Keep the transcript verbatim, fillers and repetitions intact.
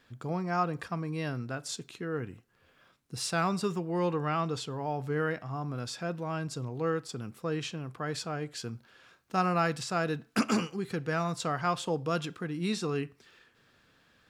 going out and coming in, that's security. The sounds of the world around us are all very ominous. Headlines and alerts and inflation and price hikes. And Don and I decided we could balance our household budget pretty easily